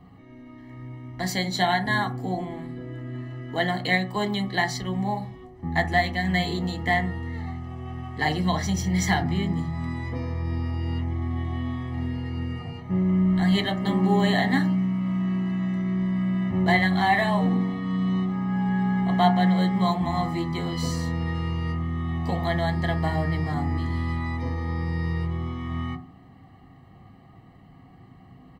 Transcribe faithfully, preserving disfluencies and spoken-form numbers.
Pasensya ka na kung walang aircon yung classroom mo at lagi kang naiinitan. Lagi mo kasing sinasabi yun eh. Ang hirap ng buhay, anak. Balang araw, mapapanood mo ang mga videos kung ano ang trabaho ni Mami.